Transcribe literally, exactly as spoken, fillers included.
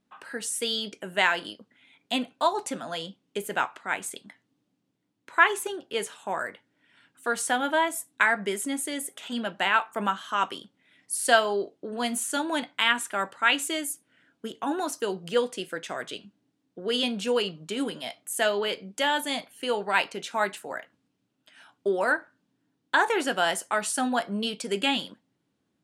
perceived value. And ultimately, it's about pricing. Pricing is hard. For some of us, our businesses came about from a hobby. So when someone asks our prices, we almost feel guilty for charging. We enjoy doing it, so it doesn't feel right to charge for it. Or others of us are somewhat new to the game.